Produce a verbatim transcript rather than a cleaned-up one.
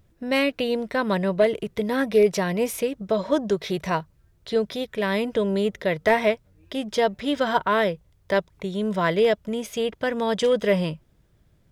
मैं टीम का मनोबल इतना गिर जाने से बहुत दुखी था क्योंकि क्लाइंट उम्मीद करता है कि जब भी वह आए तब टीम वाले अपनी सीट पर मौजूद रहें।